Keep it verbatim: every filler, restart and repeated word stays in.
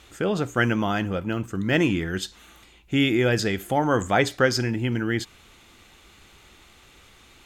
Phil is a friend of mine who I've known for many years. He is a former vice president of human resources.